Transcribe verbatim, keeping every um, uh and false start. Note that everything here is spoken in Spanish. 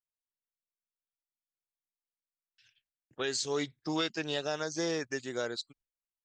Pues hoy tuve, tenía ganas de, de llegar a escuchar